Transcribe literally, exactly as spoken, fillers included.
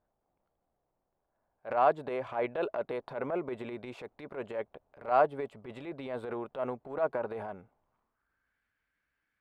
ਰਾਜ ਦੇ ਹਾਈਡਲ ਅਤੇ ਥਰਮਲ ਬਿਜਲੀ ਦੀ ਸ਼ਕਤੀ ਪ੍ਰੋਜੈਕਟ ਰਾਜ ਵਿੱਚ ਬਿਜਲੀ ਦੀਆਂ ਜ਼ਰੂਰਤਾਂ ਨੂੰ ਪੂਰਾ ਕਰਦੇ ਹਨ।